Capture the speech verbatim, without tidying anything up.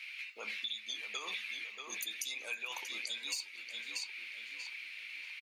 Rempli de eau, le tétine alors utilise, utilise, utilise.